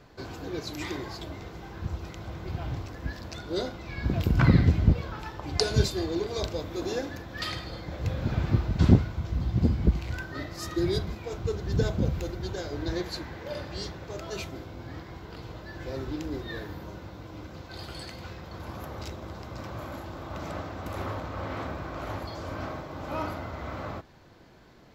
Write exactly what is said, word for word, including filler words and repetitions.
Evet, He? Bir tanesi ne oldu mu la patladı ya? Nereye bir patladı, bir daha patladı, bir daha. Onlar hepsi bir patlaşmıyor. Yani bilmiyorum yani.